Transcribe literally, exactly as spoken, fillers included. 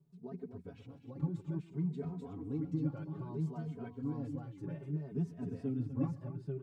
Like a professional. Post your free jobs on LinkedIn dot com slash recommend today. This episode is brought